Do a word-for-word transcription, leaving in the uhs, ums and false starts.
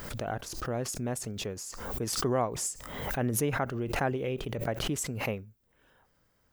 for the express messengers with growls, and they had retaliated by teasing him.